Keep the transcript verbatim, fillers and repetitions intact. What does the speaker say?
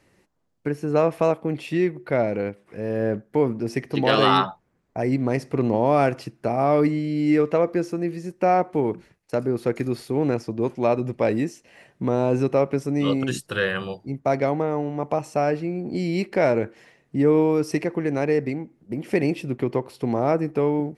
Precisava falar contigo, cara. É, pô, eu sei que tu Diga mora aí, lá. aí mais pro norte e tal, e eu tava pensando em visitar, pô. Sabe, eu sou aqui do sul, né? Sou do outro lado do país, mas eu tava pensando No outro em, extremo. em pagar uma, uma passagem e ir, cara. E eu sei que a culinária é bem, bem diferente do que eu tô acostumado, então